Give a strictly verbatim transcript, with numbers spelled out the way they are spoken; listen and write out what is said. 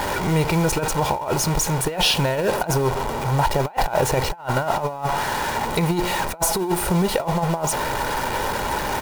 mir ging das letzte Woche auch alles ein bisschen sehr schnell. Also man macht ja weiter, ist ja klar, ne? Aber irgendwie, was du für mich auch nochmal